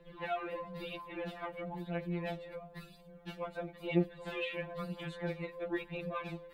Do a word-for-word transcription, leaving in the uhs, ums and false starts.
Now in deep in a powerful technique that too. Once I'm in position, I'm just gonna hit the repeat button.